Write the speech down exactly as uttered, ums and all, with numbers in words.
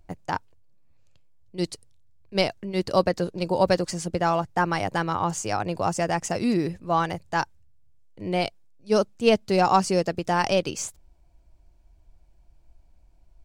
että nyt, me, nyt opetu, niin kuin opetuksessa pitää olla tämä ja tämä asia, niin kuin asiat X ja Y, vaan että ne jo tiettyjä asioita pitää edistää.